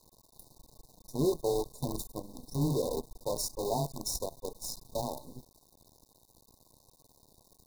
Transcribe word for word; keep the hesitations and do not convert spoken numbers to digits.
Drupal comes from judo plus the Latin suffix dom.